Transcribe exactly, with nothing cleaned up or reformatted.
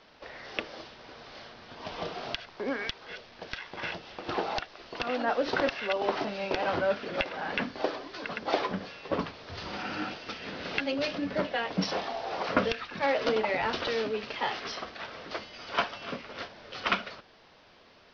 Oh, and that was Chris Lowell singing. I don't know if you know that. I think we can perfect this part later after we cut.